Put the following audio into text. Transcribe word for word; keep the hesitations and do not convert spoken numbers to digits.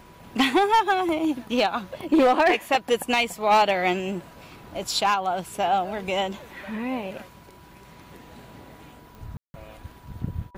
Yeah. You are? Except it's nice water and it's shallow, so we're good. Alright.